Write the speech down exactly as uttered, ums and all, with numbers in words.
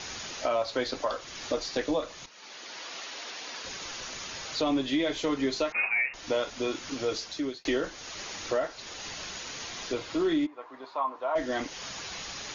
uh, space apart. Let's take a look. So on the G, I showed you a second that the this two is here, correct? The three, like we just saw in the diagram,